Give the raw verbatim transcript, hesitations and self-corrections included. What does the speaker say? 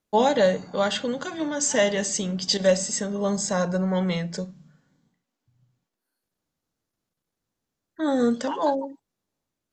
Ora, eu acho que eu nunca vi uma série assim que tivesse sendo lançada no momento. Ah, tá bom.